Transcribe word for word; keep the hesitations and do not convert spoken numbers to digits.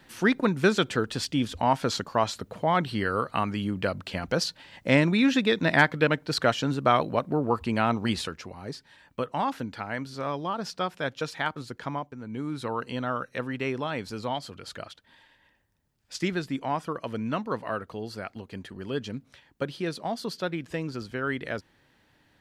frequent visitor to Steve's office across the quad here on the U W campus, and we usually get into academic discussions about what we're working on research-wise, but oftentimes a lot of stuff that just happens to come up in the news or in our everyday lives is also discussed. Steve is the author of a number of articles that look into religion, but he has also studied things as varied as